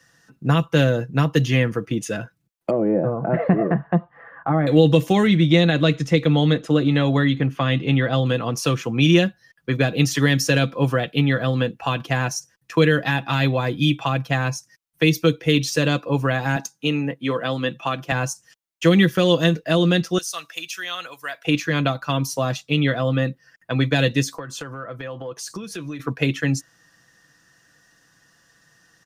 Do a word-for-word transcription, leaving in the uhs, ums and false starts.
not the not the jam for pizza. Oh yeah, oh. Absolutely. All right. Well, before we begin, I'd like to take a moment to let you know where you can find In Your Element on social media. We've got Instagram set up over at In Your Element Podcast, Twitter at I Y E Podcast, Facebook page set up over at In Your Element Podcast. Join your fellow elementalists on Patreon over at patreon.com slash in your element. And we've got a Discord server available exclusively for patrons.